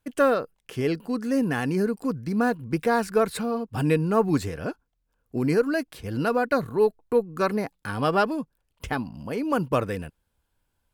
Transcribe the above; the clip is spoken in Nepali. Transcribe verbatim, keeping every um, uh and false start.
त खेलकुदले नानीहरूको दिमाग विकास गर्छ भन्ने नबुझेर उनीहरूलाई खेल्नबाट रोकटोक गर्ने आमाबाबु ठ्याम्मै मन पर्दैनन्।